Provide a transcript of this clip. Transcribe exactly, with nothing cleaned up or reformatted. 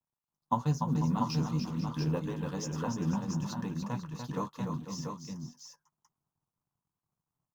En raison des marges réduites, le label restreint le nombre de spectacles qu'il organise.